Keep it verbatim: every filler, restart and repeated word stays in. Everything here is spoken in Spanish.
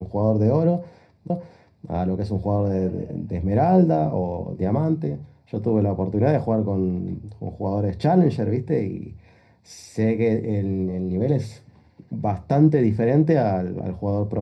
un jugador de oro, ¿no? A lo que es un jugador de, de- de esmeralda o diamante. Yo tuve la oportunidad de jugar con, con jugadores Challenger, ¿viste? Y sé que el, el nivel es bastante diferente al, al jugador